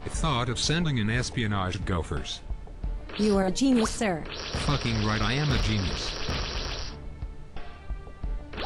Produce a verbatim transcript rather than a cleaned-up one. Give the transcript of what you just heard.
thought of sending in espionage gophers. You are a genius, sir. Fucking right, I am a genius.